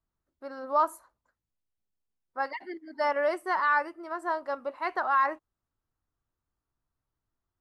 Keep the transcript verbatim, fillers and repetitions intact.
في الوسط. فجت المدرسة قعدتني مثلا جنب الحيطة وقعدت.